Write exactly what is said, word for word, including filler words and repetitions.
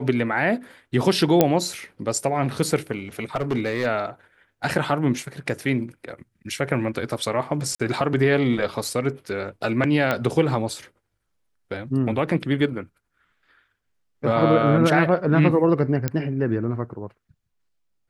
اللي معاه يخش جوه مصر، بس طبعا خسر في ال- في الحرب اللي هي اخر حرب، مش فاكر كانت فين، مش فاكر منطقتها بصراحه، بس الحرب دي هي اللي خسرت آه، المانيا دخولها مصر. فاهم امم الموضوع كان كبير جدا. الحرب اللي انا فمش اللي انا عارف. فا- اللي أنا فاكره برضه كانت كانت ناحيه ليبيا، اللي انا فاكره برضه.